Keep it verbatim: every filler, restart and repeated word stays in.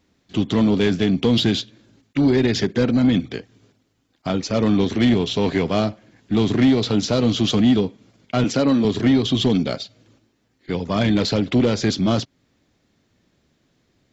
Tu trono desde entonces, tú eres eternamente. Alzaron los ríos, oh Jehová, los ríos alzaron su sonido, alzaron los ríos sus ondas. Jehová en las alturas es más